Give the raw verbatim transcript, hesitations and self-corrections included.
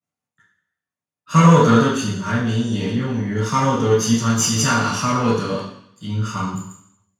哈洛德的品牌名也用于哈洛德集团旗下的哈洛德银行。